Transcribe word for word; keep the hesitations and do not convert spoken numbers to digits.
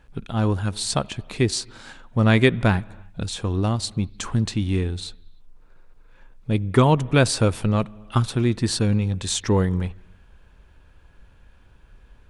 but I will have such a kiss when I get back as shall last me twenty years. May God bless her for not utterly disowning and destroying me.